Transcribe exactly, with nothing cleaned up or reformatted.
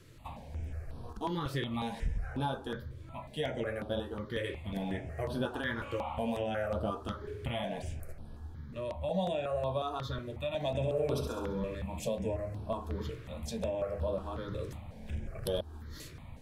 Oman silmään näytti, että kiekollinen peli on kehittynyt, niin onko sitä treenattu omalla ajalla kautta treeneissä? No omalla ajalla on vähän sen, mutta enemmän tuohon luisteluun, niin se on tuonut apua sitten, että sitä on aika paljon harjoiteltu. Okay.